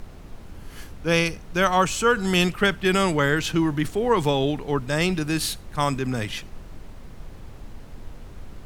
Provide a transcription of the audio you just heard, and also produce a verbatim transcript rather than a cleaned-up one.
They, there are certain men crept in unawares who were before of old ordained to this condemnation.